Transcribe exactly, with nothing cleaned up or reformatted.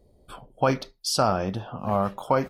white side are quite